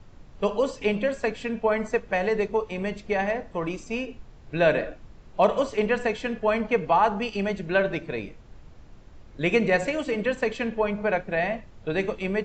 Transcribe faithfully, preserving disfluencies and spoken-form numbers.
तो उस intersection point से पहले देखो इमेज क्या है, थोड़ी सी ब्लर है, और उस इंटरसेक्शन पॉइंट के बाद भी इमेज ब्लर दिख रही है। लेकिन जैसे ही उस इंटरसेक्शन पॉइंट पे रख रहे हैं तो देखो इमेज